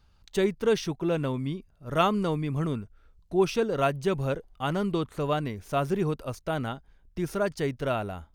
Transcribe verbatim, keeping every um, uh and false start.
चैत्र शुक्ल नवमी राम नवमी म्हणून कोशल राज्यभर आनंदोत्सवाने साजरी होत असताना तिसरा चैत्र आला.